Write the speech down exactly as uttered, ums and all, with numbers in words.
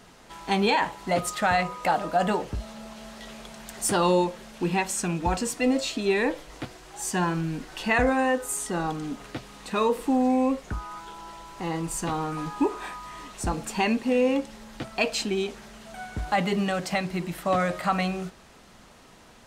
And yeah, let's try gado-gado. So we have some water spinach here, some carrots, some tofu, and some whew, some tempeh. Actually, I didn't know tempeh before coming